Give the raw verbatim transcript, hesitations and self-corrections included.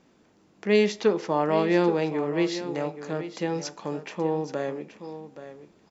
Please look for Royal when you reach Narcotics Control Bureau.